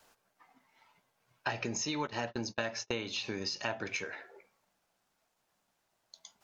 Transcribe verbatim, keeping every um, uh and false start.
I can see what happens backstage through this aperture.